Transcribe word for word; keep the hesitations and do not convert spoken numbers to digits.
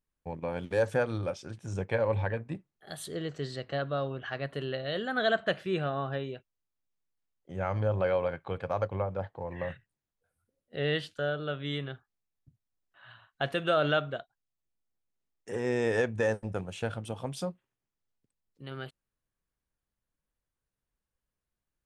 والله اللي هي فيها اسئله الذكاء والحاجات دي. اسئله الذكاء بقى والحاجات اللي, اللي انا غلبتك فيها اه هي. يا عم يلا جوله، كانت كانت قاعده كلها ضحك والله. ايش يلا بينا. هتبدا ولا ابدا؟ إيه ابدا انت، المشاية خمسة وخمسة. نمشي.